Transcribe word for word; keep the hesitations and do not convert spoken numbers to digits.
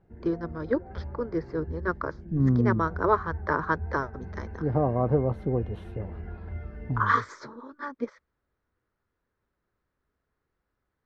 っていう名前よく聞くんですよね。なんかう好きなん。漫画はハンター、ハンターみたいいな。や、あれはすごいですよ。うん。あ、そうなんです